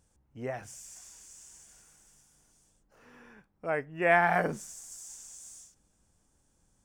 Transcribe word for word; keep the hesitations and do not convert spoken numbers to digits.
yes like yes